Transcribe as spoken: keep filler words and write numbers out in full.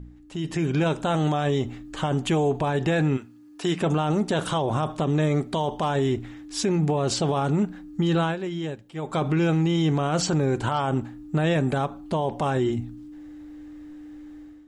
ที่ถือเลือกตั้งใหม่ท่านโจไบเดนที่กำลังจะเข้ารับตำแหน่งต่อไปซึ่งบัวสวรรค์มีรายละเอียดเกี่ยวกับเรื่องนี้มาเสนอทานในอันดับต่อไป